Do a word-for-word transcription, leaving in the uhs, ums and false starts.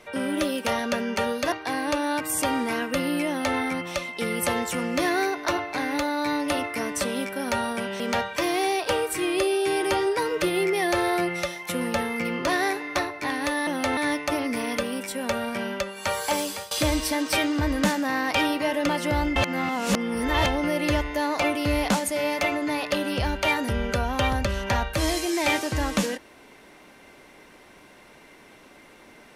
우리가 만들어 up scenario 이젠 조명이 꺼지고 막 페이지를 넘기면 조용히 막을 내리죠. 에이 괜찮지만은 않아 이별을 마주한 너 오늘이었던 우리의 어제에 되는 내일이었다는 건 아프긴 해도 더 그래.